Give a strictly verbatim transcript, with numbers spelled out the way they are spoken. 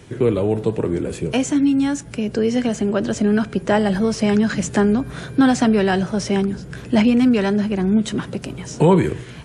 del aborto por violación. Esas niñas que tú dices que las encuentras en un hospital a los doce años gestando, no las han violado a los doce años. Las vienen violando desde que eran mucho más pequeñas. Obvio.